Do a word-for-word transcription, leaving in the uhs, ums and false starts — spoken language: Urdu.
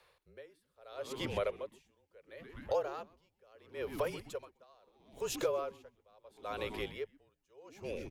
میں اس خراش کی مرمت شروع کرنے اور آپ کی گاڑی میں وہی چمکدار خوشگوار شکل واپس لانے کے لیے پرجوش ہوں۔